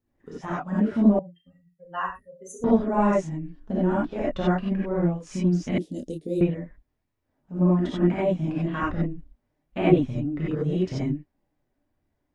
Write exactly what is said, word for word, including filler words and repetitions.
It was that wonderful moment when, for lack of a visible horizon, the not yet darkened world seems infinitely greater. A moment when anything can happen, anything be believed in.